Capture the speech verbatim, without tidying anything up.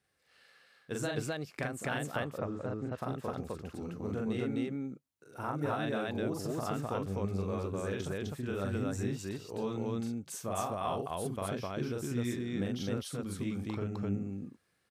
Es ist, es ist eigentlich ganz, ganz einfach. Also es hat mit Verantwortung zu tun. Unternehmen haben ja eine, eine große Verantwortung in unserer Gesellschaft in vielerlei Hinsicht. Und, und zwar auch zum Beispiel, dass sie Menschen dazu bewegen können,